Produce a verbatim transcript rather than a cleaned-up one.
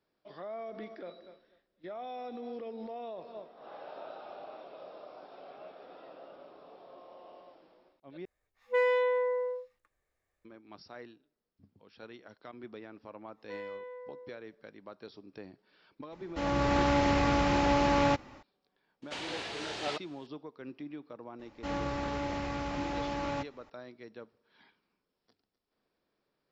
वहाबिका या नूर अल्लाह। में मसाइल और शरई अहकाम भी बयान फरमाते हैं और बहुत प्यारी प्यारी बातें सुनते हैं, मगर अभी मैं मैं अभी इसी मौजू को कंटिन्यू करवाने के लिए ये बताएं कि जब